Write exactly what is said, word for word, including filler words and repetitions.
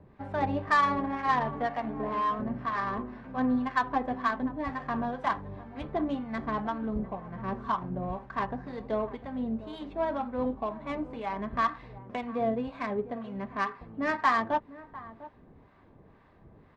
สวัสดีค่ะเจอกันอีกแล้วนะคะวันนี้นะคะพลอยจะพาเพื่อนๆนะคะมารู้จักวิตามินนะคะบำรุงผมนะคะของโดฟค่ะก็คือโดฟวิตามินที่ช่วยบำรุงผมแห้งเสียนะคะเป็นเดลี่แฮร์วิตามินนะคะหน้าตาก็หน้าตาก็